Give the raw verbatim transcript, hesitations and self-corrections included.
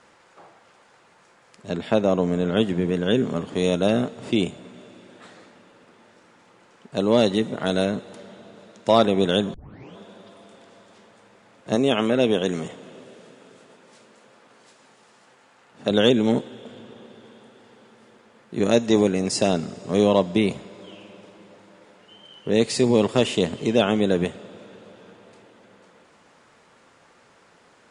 الحذر من العجب بالعلم والخيلاء فيه. الواجب على طالب العلم أن يعمل بعلمه، فالعلم يؤدب الإنسان ويربيه ويكسبه الخشية إذا عمل به.